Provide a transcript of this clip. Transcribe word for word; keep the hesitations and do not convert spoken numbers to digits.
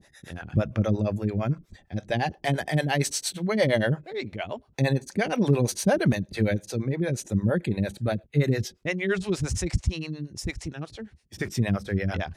Yeah. But but a lovely one at that. And and I swear, there you go. And it's got a little sediment to it, so maybe that's the murkiness, but it is. And yours was a sixteen, sixteen ouncer? sixteen ouncer, yeah. Yeah.